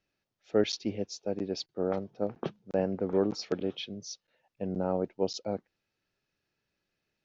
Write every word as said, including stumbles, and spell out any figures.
First he had studied Esperanto, then the world's religions, and now it was art.